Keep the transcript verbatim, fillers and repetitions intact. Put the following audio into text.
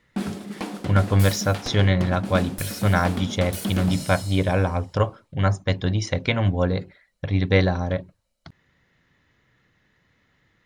Una conversazione nella quale i personaggi cerchino di far dire all'altro un aspetto di sé che non vuole rivelare.